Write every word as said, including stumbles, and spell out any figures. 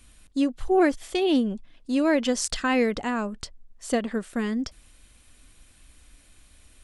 "You poor thing, you are just tired out," said her friend.